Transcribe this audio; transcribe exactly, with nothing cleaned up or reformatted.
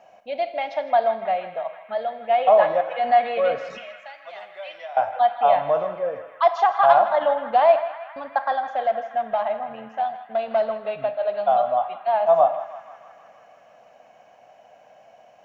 You didn't mention Malunggay, Doc. Malunggay, oh, that yeah, yun na-release. Malunggay, yeah. Matya. Um, Malunggay. At saka huh? ang Malunggay. Pumunta ka lang sa labas ng bahay mo, minsan may malunggay ka talagang mapupitas. Tama.